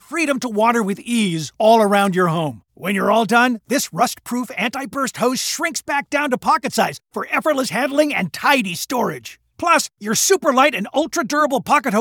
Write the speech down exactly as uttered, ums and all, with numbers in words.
freedom to water with ease all around your home. When you're all done, this rust-proof anti-burst hose shrinks back down to pocket size for effortless handling and tidy storage. Plus, your super light and ultra-durable pocket hose